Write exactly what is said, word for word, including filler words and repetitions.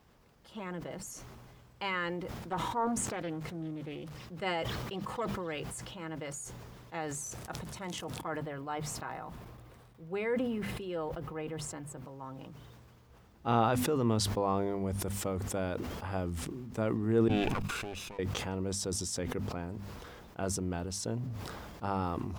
cannabis and the homesteading community that incorporates cannabis as a potential part of their lifestyle, where do you feel a greater sense of belonging? Uh, I feel the most belonging with the folk that have that really appreciate cannabis as a sacred plant, as a medicine. Um,